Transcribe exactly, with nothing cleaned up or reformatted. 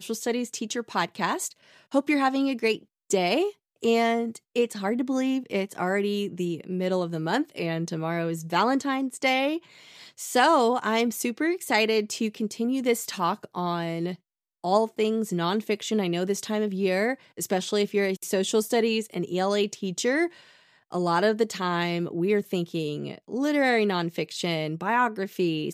Social Studies Teacher Podcast. Hope you're having a great day. And it's hard to believe it's already the middle of the month and tomorrow is Valentine's Day. So I'm super excited to continue this talk on all things nonfiction. I know this time of year, especially if you're a social studies and E L A teacher, a lot of the time we are thinking literary nonfiction, biography,